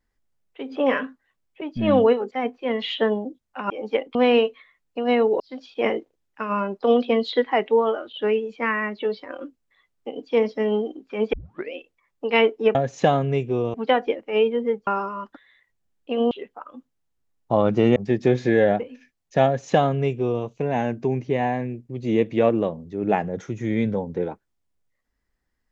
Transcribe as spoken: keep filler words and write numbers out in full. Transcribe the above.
最近啊，最近嗯我有在健身啊，减减，因为因为我之前啊、冬天吃太多了，所以现在就想嗯健身减减肥，应该也啊，像那个不叫减肥，就是啊、因为脂肪，哦，这这就是对。像像那个芬兰的冬天，估计也比较冷，就懒得出去运动，对吧？